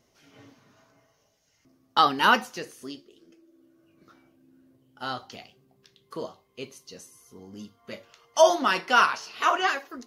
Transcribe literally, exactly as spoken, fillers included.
Oh, now it's just sleeping. Okay, cool. It's just sleeping. Oh my gosh, how did I forget?